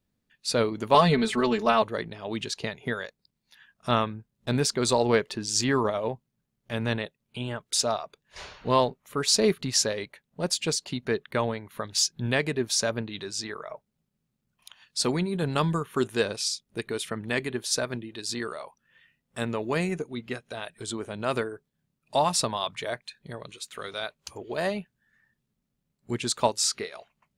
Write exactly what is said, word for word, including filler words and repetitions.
So the volume is really loud right now, we just can't hear it. Um, and this goes all the way up to zero, and then it amps up. Well, for safety's sake, let's just keep it going from negative seventy to zero. So we need a number for this that goes from negative seventy to zero. And the way that we get that is with another awesome object. Here, we'll just throw that away, which is called scale.